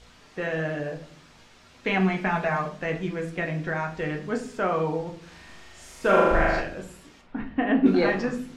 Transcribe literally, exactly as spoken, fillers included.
the family found out that he was getting drafted was so, so precious. And yeah. I just,